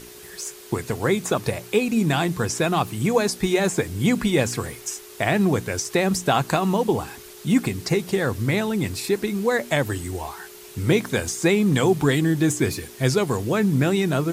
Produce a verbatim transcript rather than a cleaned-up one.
With rates up to eighty-nine percent off U S P S and U P S rates. And with the Stamps dot com mobile app, you can take care of mailing and shipping wherever you are. Make the same no-brainer decision as over one million other